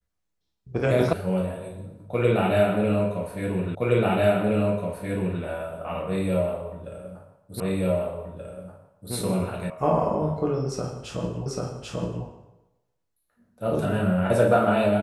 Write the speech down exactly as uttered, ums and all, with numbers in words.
بجد اللي هو يعني كل اللي عليا اعمله ان هو الكوافير وال... كل اللي عليا اعمله ان هو الكوافير والعربيه وال- والعربيه وال- والصور والحاجات دي. اه اه كل ده سهل ان شاء الله، سهل ان شاء الله. طب تمام، انا عايزك بقى معايا